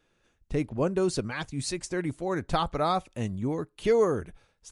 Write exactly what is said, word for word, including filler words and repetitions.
Take one dose of Matthew six thirty-four to top it off, and you're cured.